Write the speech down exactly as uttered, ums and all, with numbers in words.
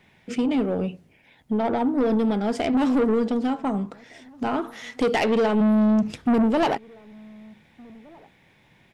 phí này rồi, nó đóng luôn nhưng mà nó sẽ bao gồm luôn trong giá phòng đó. Thì tại vì là mình với lại bạn